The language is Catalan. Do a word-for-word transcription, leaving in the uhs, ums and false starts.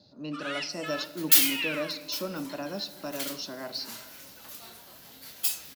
mentre les sedes locomotores són emprades per arrossegar-se.